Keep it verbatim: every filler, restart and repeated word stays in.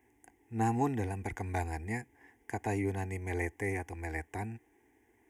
Namun dalam perkembangannya, kata Yunani melete atau meletan